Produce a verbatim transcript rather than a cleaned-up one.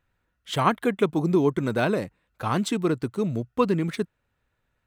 ஷார்ட்கட்ல புகுந்து ஓட்டுனதால காஞ்சிபுரத்துக்கு முப்பது நிமிஷத்